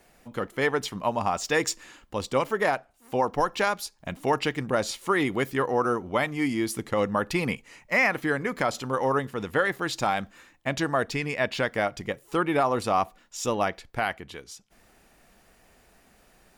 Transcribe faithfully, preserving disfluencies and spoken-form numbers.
Cooked favorites from Omaha Steaks. Plus, don't forget, four pork chops and four chicken breasts free with your order when you use the code Martini. And if you're a new customer ordering for the very first time, enter Martini at checkout to get thirty dollars off select packages.